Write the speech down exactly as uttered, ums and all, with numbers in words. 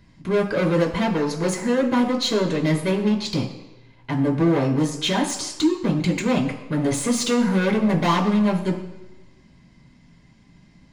Brook Over the Pebbles was heard by the children as they reached it, and the boy was just stooping to drink when the sister heard in the babbling of the